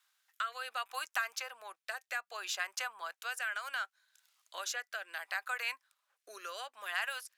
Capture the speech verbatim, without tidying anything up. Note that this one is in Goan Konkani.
आवय बापूय तांचेर मोडटात त्या पयशांचें म्हत्व जाणवना अशा तरणाट्यांकडेन उलोवप म्हळ्यारूच